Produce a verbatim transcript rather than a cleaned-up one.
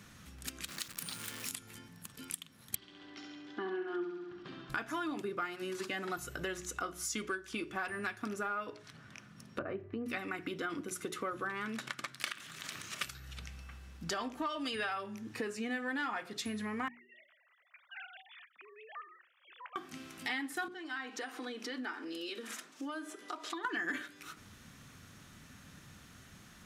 I don't know. I probably won't be buying these again unless there's a super cute pattern that comes out. But I think I might be done with this Couture brand. Don't quote me though, because you never know. I could change my mind. And something I definitely did not need was a planner.